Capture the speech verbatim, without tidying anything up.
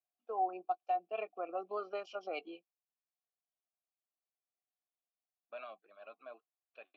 o impactante recuerdas vos de esa serie? Bueno, primero me gustaría